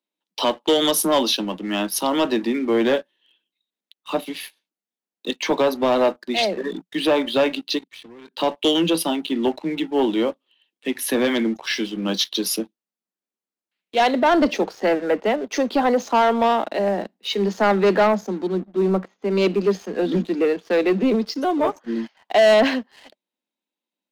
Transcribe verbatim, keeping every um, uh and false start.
tatlı olmasına alışamadım yani. Sarma dediğin böyle hafif e, çok az baharatlı işte evet. güzel güzel gidecek bir şey. Böyle tatlı olunca sanki lokum gibi oluyor. Pek sevemedim kuş üzümünü açıkçası. Yani ben de çok sevmedim. Çünkü hani sarma e, şimdi sen vegansın, bunu duymak istemeyebilirsin. Özür dilerim söylediğim için ama e,